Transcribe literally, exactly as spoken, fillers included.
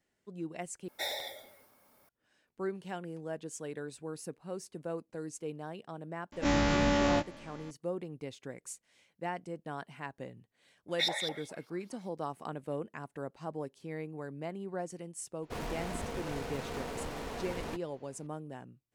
U S K. Broome County legislators were supposed to vote Thursday night on a map that would redraw the county's voting districts. That did not happen. Legislators agreed to hold off on a vote after a public hearing where many residents spoke against the new districts. Janet Beal was among them.